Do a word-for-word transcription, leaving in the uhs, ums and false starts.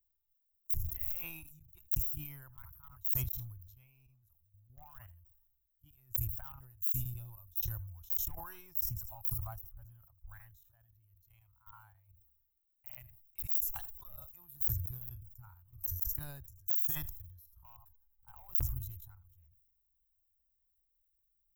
Today, you get to hear my conversation with James Warren. He is the founder and C E O of Share More Stories. He's also the vice president of brand strategy at J M I. And it's, look, it was just a good time. It was just good to just sit and just talk. I always appreciate time with James.